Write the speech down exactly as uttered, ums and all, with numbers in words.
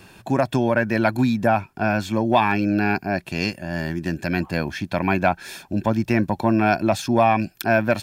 curatore della guida eh, Slow Wine, eh, che eh, evidentemente è uscita ormai da un po' di tempo con la sua eh, versione